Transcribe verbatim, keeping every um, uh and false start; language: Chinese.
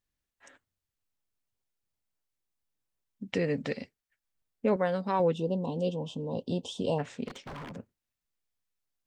对对对，要不然的话，我觉得买那种什么 E T F 也挺好的。